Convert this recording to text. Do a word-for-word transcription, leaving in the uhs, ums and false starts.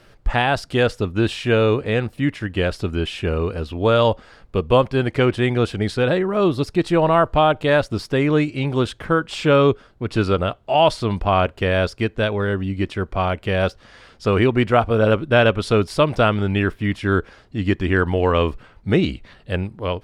past guest of this show and future guest of this show as well, but bumped into Coach English and he said, hey, Rose, let's get you on our podcast, the Staley English Kurt Show, which is an awesome podcast. Get that wherever you get your podcast. So he'll be dropping that that episode sometime in the near future. You get to hear more of me. And, well,